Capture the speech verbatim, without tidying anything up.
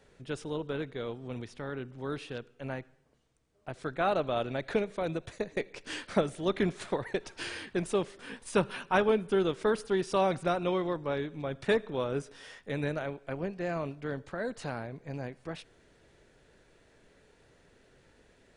just a little bit ago when we started worship, and I I forgot about it, and I couldn't find the pick. I was looking for it. And so so I went through the first three songs not knowing where my, my pick was, and then I, I went down during prayer time, and I brushed